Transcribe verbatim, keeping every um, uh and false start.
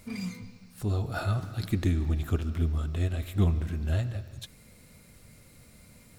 flow out like you do when you go to the Blue Monday, and I could go into the night.